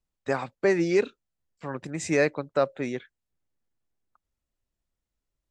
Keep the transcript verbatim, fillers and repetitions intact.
Te va a pedir, pero no tienes idea de cuánto te va a pedir.